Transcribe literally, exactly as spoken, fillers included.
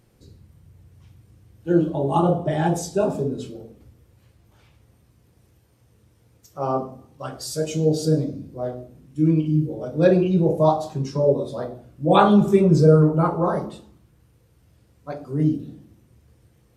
There's a lot of bad stuff in this world. Uh, like sexual sinning, like doing evil, like letting evil thoughts control us, like wanting things that are not right, like greed.